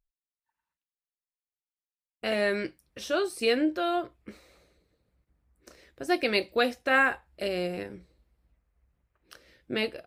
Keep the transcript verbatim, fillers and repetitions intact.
Em, yo siento. Pasa que me cuesta. eh, me,